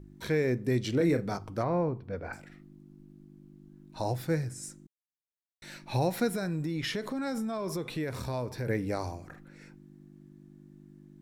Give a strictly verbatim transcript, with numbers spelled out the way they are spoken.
خ دجله بغداد ببر. حافظ حافظ اندیشه کن از نازکی خاطر یار.